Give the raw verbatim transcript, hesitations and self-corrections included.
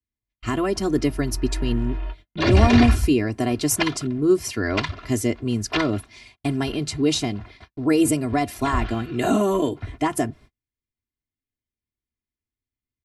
How do I tell the difference between normal fear that I just need to move through because it means growth, and my intuition raising a red flag going, no, that's a